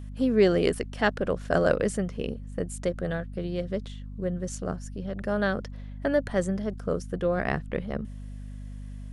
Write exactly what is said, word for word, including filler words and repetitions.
"He really is a capital fellow, isn't he?" said Stepan Arkadyevitch, when Veslovsky had gone out, and the peasant had closed the door after him.